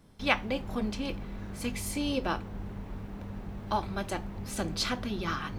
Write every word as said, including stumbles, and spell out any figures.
อยากได้คนที่เซ็กซี่แบบออกมาจากสัญชาตญาณ